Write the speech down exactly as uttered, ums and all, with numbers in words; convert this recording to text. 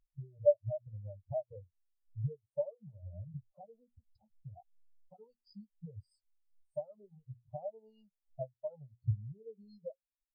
here that's happening on top of good farmland, how do we protect that? How do we keep this farming economy and farming community that